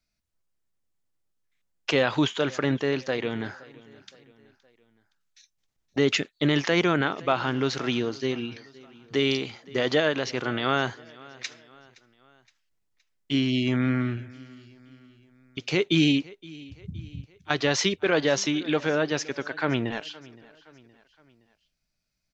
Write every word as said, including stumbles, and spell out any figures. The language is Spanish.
Queda justo al frente del Tayrona. De hecho, en el Tayrona bajan los ríos del, de, de allá de la Sierra Nevada. Y, mm, ¿y qué? Y allá sí, pero allá sí, lo feo de allá es que toca caminar.